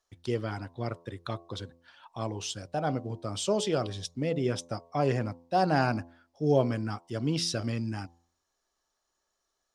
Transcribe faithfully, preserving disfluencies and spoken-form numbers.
keväänä kvartteri kakkosen alussa. Ja tänään me puhutaan sosiaalisesta mediasta aiheena tänään, huomenna ja missä mennään.